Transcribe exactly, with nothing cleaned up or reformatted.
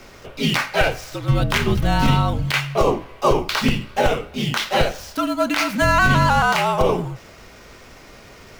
E S. Turn on the doodles now. O O D L E S. Turn on the doodles now. O